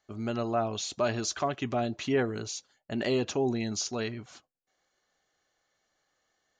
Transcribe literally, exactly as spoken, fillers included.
of Menelaus by his concubine Pieris, an Aetolian slave.